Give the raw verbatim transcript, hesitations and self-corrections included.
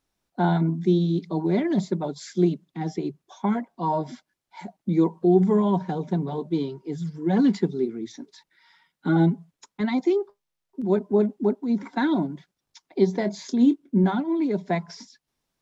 um, the awareness about sleep as a part of your overall health and well-being is relatively recent. Um, and I think what, what, what we found is that sleep not only affects